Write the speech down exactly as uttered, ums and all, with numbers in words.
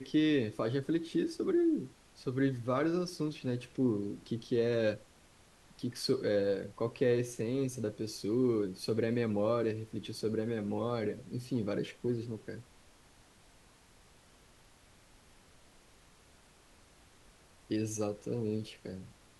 que faz refletir sobre, sobre vários assuntos, né? Tipo, o que que é, o que que so- é, qual que é a essência da pessoa, sobre a memória, refletir sobre a memória, enfim, várias coisas, né, cara? Exatamente, cara.